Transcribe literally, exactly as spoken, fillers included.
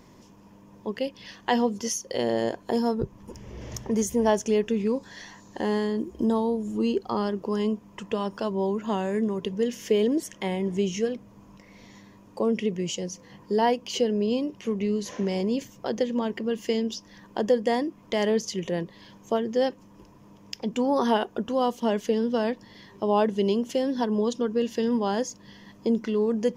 Okay, I hope this uh, I hope this thing is clear to you. And uh, now we are going to talk about her notable films and visual contributions. Like Sharmeen produced many other remarkable films other than Terror's Children. For the two her, two of her films were award-winning films. Her most notable film was include The